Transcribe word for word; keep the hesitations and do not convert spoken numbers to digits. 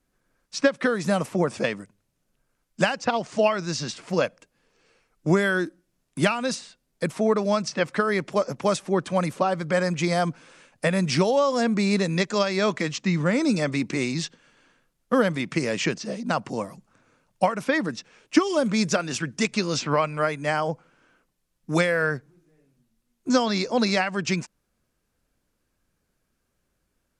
Steph Curry's now the fourth favorite. That's how far this is flipped. Where Giannis at four to one, Steph Curry at plus four twenty-five at BetMGM, and then Joel Embiid and Nikola Jokic, the reigning M V Ps, or M V P, I should say, not plural, are the favorites. Joel Embiid's on this ridiculous run right now where he's only, only averaging